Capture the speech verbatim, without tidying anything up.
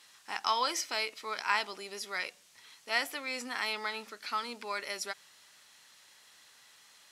I always fight for what I believe is right. That is the reason I am running for county board as rep.